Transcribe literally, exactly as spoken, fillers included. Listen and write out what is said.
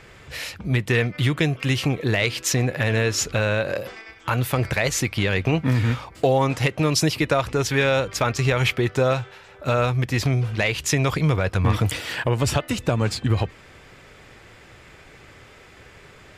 Mit dem jugendlichen Leichtsinn eines äh, Anfang dreißigjährigen mhm. und hätten uns nicht gedacht, dass wir zwanzig Jahre später äh, mit diesem Leichtsinn noch immer weitermachen. Aber was hat dich damals überhaupt